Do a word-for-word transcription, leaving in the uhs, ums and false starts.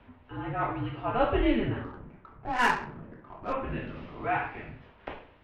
and I got really caught up in it, and ah, caught up in it, and I was cracking.